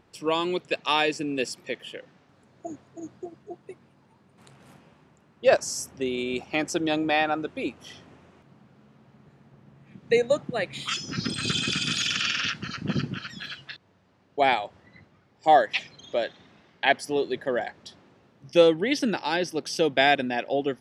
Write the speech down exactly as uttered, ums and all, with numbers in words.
What's wrong with the eyes in this picture? Yes, the handsome young man on the beach. They look like sh- Wow. Harsh, but absolutely correct. The reason the eyes look so bad in that older